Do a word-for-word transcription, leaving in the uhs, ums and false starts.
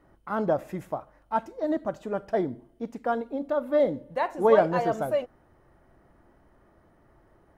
under FIFA at any particular time. It can intervene. That is where why necessary. I am saying